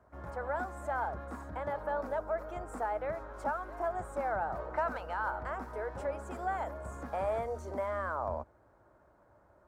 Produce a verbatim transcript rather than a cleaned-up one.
Terrell Suggs, N F L Network insider Tom Pelissero. Coming up, actor Tracy Letts. And now...